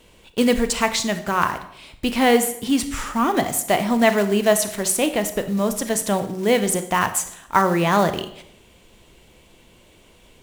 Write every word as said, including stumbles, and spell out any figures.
in the protection of God, because he's promised that he'll never leave us or forsake us, but most of us don't live as if that's our reality.